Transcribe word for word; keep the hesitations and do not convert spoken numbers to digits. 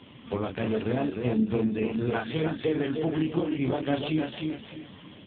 por la calle Real, en donde la gente del público iba casi